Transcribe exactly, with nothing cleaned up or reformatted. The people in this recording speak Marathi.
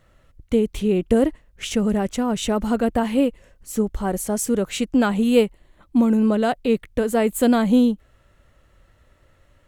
ते थिएटर शहराच्या अशा भागात आहे जो फारसा सुरक्षित नाहीये, म्हणून मला एकटं जायचं नाही.